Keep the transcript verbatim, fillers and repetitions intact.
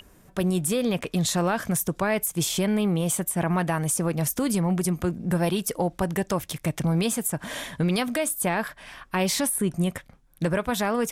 Понедельник, иншаллах, наступает священный месяц Рамадана. Сегодня в студии мы будем говорить о подготовке к этому месяцу. У меня в гостях Айша Сытник. Добро пожаловать